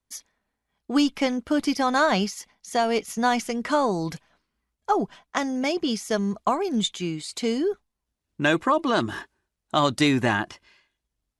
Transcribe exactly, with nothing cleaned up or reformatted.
We can put it on ice so it's nice and cold. Oh, and maybe some orange juice too? No problem. I'll do that.